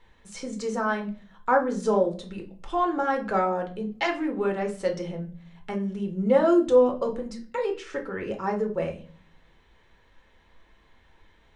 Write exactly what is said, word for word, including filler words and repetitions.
his design, I resolved to be upon my guard in every word I said to him, and leave no door open to any trickery either way.